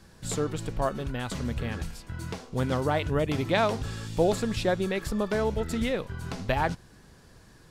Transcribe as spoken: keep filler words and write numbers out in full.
Service Department Master Mechanics. When they're right and ready to go, Folsom Chevy makes them available to you. Bad